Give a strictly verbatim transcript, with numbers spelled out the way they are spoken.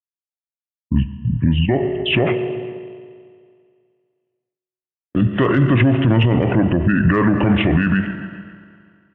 بالظبط صح. انت انت شفت مثلا اكرم توفيق جاله كام صليبي